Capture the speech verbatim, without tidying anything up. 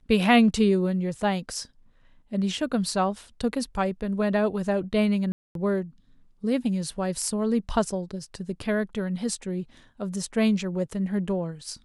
Be hanged to you and your thanks." And he shook himself, took his pipe, and went out without deigning another word, leaving his wife sorely puzzled as to the character and history of the stranger within her doors.